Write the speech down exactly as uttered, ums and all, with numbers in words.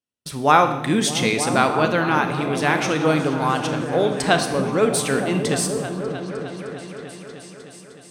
wild goose chase about whether or not he was actually going to launch an old Tesla Roadster into